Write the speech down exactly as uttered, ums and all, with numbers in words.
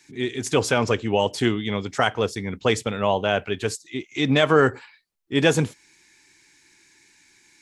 it, it still sounds like you all too, you know, the track listing and the placement and all that, but it just, it, it never, it doesn't